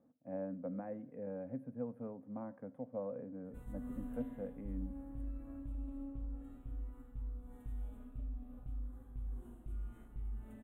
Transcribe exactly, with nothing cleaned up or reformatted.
En bij mij uh, heeft het heel veel te maken toch wel in de, met de interesse in